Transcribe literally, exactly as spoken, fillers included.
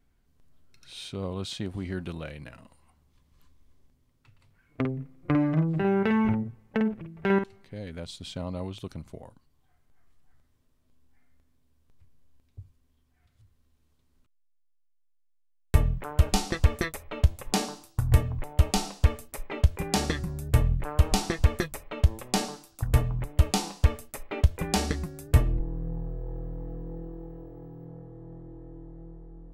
So let's see if we hear delay now. Okay, that's the sound I was looking for.